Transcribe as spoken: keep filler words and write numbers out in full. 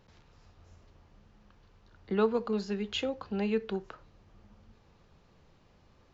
лева грузовичок на ютуб